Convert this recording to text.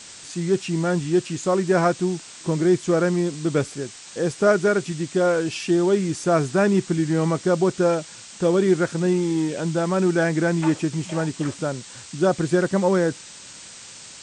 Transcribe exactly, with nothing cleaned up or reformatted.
سی یەکی مانجی یەکی ساڵی داهاتوو کۆنگرەی چوارەمی ببەسترێت. ئێستا جارێکی دیکە شێوەی سازدانی پلیلیۆمەکە بۆتە تەوەری ڕخنەی ئەندامان و لایەنگرانی یەکێتی نیشتیمانی کوردستان. جا پرسیارەکەم ئەوەیە